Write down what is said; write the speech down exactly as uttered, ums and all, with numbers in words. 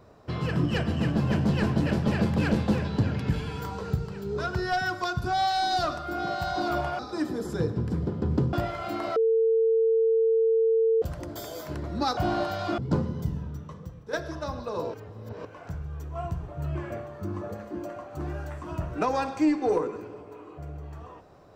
Take it down low. Now on keyboard.